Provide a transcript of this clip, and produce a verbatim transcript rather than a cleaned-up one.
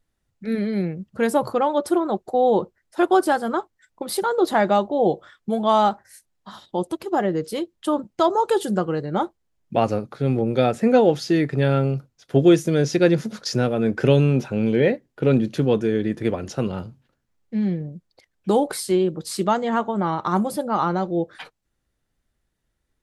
응, 응. 그래서 그런 거 틀어놓고 설거지 하잖아? 그럼 시간도 잘 가고 뭔가 아, 어떻게 말해야 되지? 좀 떠먹여준다 그래야 되나? 맞아. 그럼 뭔가 생각 없이 그냥 보고 있으면 시간이 훅훅 지나가는 그런 장르의 그런 유튜버들이 되게 많잖아. 음. 너 혹시 뭐 집안일 하거나 아무 생각 안 하고